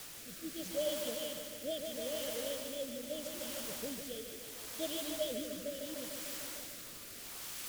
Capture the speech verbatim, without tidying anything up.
If you just hold your head once in a while, you let me know you're listening, I appreciate it. But anyway, here's what it is.